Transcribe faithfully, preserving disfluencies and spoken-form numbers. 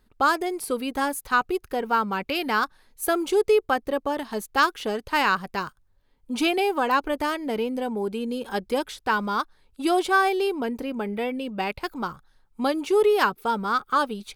ઉત્પાદન સુવિધા સ્થાપિત કરવા માટેના સમજૂતીપત્ર પર હસ્તાક્ષર થયા હતા, જેને વડાપ્રધાન નરેન્દ્ર મોદીની અધ્યક્ષતામાં યોજાયેલી મંત્રીમંડળની બેઠકમાં મંજૂરી આપવામાં આવી છે.